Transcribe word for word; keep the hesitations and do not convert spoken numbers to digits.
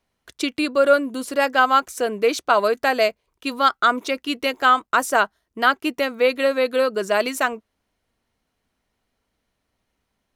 चिटी बरोवन दुसऱ्या गांवांक संदेश पावयताले किंवा आमचें कितें काम आसा ना कितें वेगळ्यो वेगळ्यो गजाली सांग